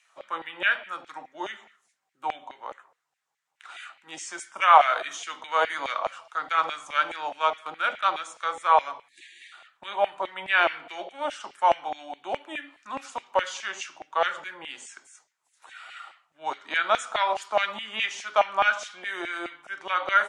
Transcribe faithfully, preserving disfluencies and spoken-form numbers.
поменять на другой договор. Мне сестра еще говорила, когда она звонила в Латвэнерго, она сказала: мы вам поменяем договор, чтобы вам было удобнее, ну, чтобы по счетчику каждый месяц. Вот. И она сказала, что они еще там начали предлагать